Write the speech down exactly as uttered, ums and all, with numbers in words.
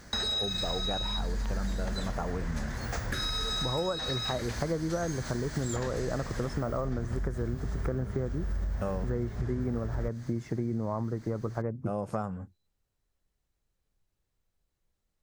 حب او جرح او الكلام ده زي ما اتعودنا. ما هو الح... الحاجه دي بقى اللي خلتني اللي هو ايه، انا كنت بسمع الاول مزيكا زي اللي انت بتتكلم فيها دي، اه زي شيرين والحاجات دي، شيرين وعمرو دياب والحاجات دي. اه فاهمه.